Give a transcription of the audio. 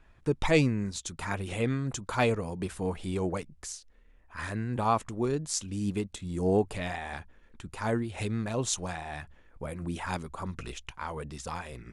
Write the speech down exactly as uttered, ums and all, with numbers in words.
the pains to carry him to Cairo before he awakes, and afterwards leave it to your care to carry him elsewhere when we have accomplished our design.